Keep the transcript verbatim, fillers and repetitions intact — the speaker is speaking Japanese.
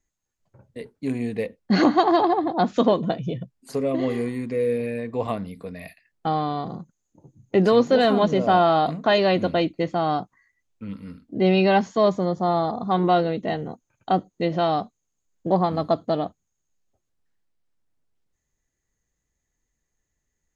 え、余裕で。あ、そうなんや。それはもう余裕でご飯に行くね。ああ。え、どうすそのごるんもし飯が、さ、ん海外うん、とか行ってさ、うんうん。デミグラスソースのさ、ハンバーグみたいな、あってさ、ご飯なうんかったら。